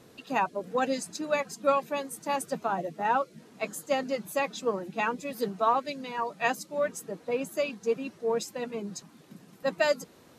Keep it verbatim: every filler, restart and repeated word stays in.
Recap of what his two ex-girlfriends testified about: extended sexual encounters involving male escorts that they say Diddy forced them into. The feds